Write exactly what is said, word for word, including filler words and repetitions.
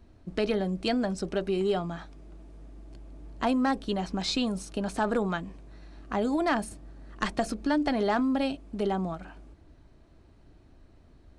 Imperio lo entienda en su propio idioma. Hay máquinas, machines, que nos abruman. Algunas hasta suplantan el hambre del amor.